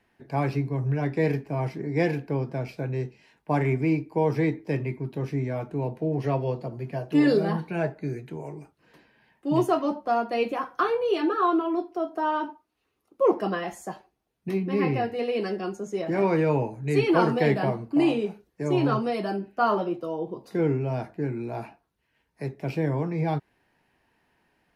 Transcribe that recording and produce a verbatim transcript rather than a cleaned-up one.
Taisinko minä kertaa, kertoo tässä, niin pari viikkoa sitten, niin kun tosiaan tuo puusavota, mikä tuolla nyt näkyy tuolla. Puusavottaa teit. Ja, ai niin, ja mä oon ollut tota, Pulkkamäessä. Niin, Mehän niin. käytiin Liinan kanssa siellä. Joo, joo. Niin, siinä on meidän, niin, siinä on meidän talvitouhut. Kyllä, kyllä. Että se on ihan